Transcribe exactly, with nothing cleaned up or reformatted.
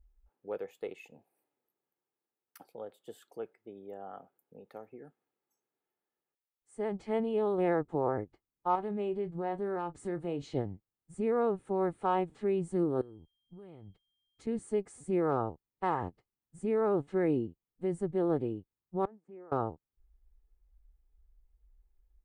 weather station. So let's just click the uh, M E T A R here. Centennial Airport, Automated Weather Observation, zero four five three Zulu, wind, two six zero, at, zero three, visibility, one zero.